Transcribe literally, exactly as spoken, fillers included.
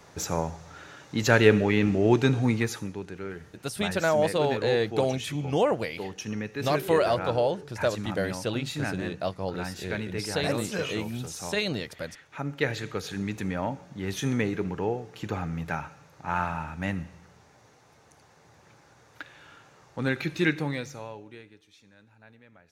그래서 이 자리에 모인 모든 홍익의 성도들을 The Swedes are now also uh, going to Norway, not for alcohol, because that would be very silly, because alcohol is insanely, insanely expensive. 함께 하실 것을 믿으며 예수님의 이름으로 기도합니다. 아멘. 오늘 큐티를 통해서 우리에게 주시는 하나님의 말씀.